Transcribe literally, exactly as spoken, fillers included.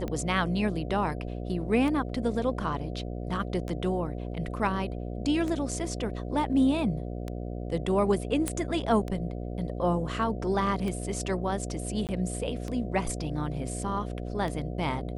it was now nearly dark, he ran up to the little cottage, knocked at the door, and cried, "Dear little sister, let me in." The door was instantly opened, and oh, how glad his sister was to see him safely resting on his soft, pleasant bed.